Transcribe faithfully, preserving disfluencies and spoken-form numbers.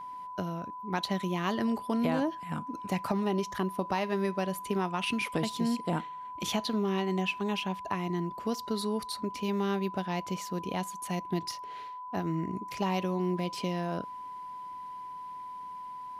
äh, Material im Grunde. Ja, ja. Da kommen wir nicht dran vorbei, wenn wir über das Thema Waschen sprechen. Richtig, ja. Ich hatte mal in der Schwangerschaft einen Kurs besucht zum Thema, wie bereite ich so die erste Zeit mit ähm, Kleidung, welche